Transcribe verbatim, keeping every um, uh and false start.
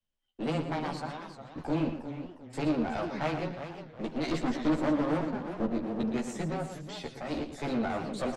ليه بمعنى صح يكون فيلم او حاجه بتناقش مشكله في ارض الواقع وب- وبتجسدها في ش- في هيئه فيلم او مسلسل